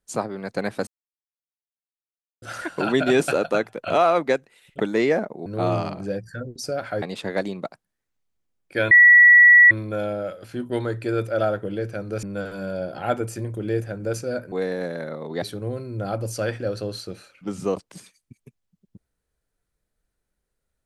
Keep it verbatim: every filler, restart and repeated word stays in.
صاحبي بنتنافس ومين يسقط اكتر. اه بجد. كلية و... نون اه زائد خمسة حاجة. يعني شغالين بقى. كان آه، في كوميك كده اتقال على كلية هندسة إن آه، عدد سنين كلية هندسة و... ويعني سنون عدد صحيح لا يساوي الصفر. بالظبط.